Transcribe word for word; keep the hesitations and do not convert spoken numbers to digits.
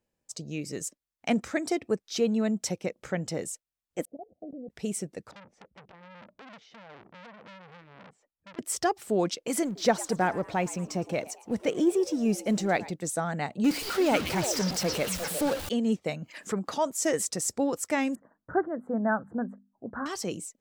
to users and printed with genuine ticket printers. It's not only a piece of the concept of our show. But StubForge isn't just about replacing tickets. With the easy-to-use interactive designer, you can create custom tickets for anything, from concerts to sports games, pregnancy announcements, or parties.